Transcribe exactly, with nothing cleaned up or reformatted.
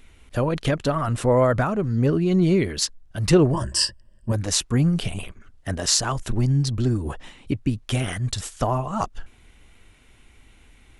So it kept on for about a million years, until once, when the spring came and the south winds blew, it began to thaw up.